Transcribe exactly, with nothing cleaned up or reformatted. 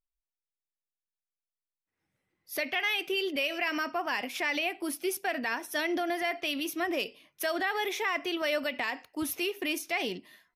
सटाणा येथील देवरामा पवार शालेय कुस्ती स्पर्धा सन दोन हजार तेवीस मध्ये चौदा वर्ष आतील वयोगटात कुस्ती फ्रीस्टाईल